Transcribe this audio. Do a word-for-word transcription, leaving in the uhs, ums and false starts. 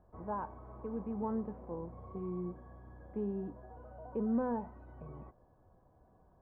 that it would be wonderful to be immersed in it.